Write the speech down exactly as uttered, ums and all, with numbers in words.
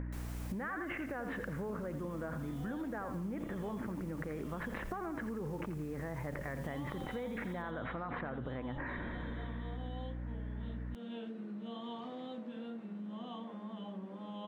Na de shootouts vorige week donderdag die Bloemendaal nipt won van Pinoquet, was het spannend hoe de hockeyheren het er tijdens de tweede finale vanaf zouden brengen.